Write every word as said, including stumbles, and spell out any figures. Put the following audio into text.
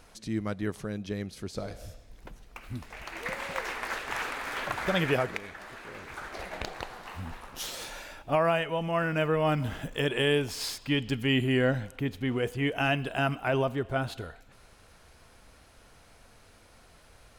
To you, my dear friend, James Forsyth. Can I give you a hug? All right, well, morning, everyone. It is good to be here, good to be with you, and um, I love your pastor.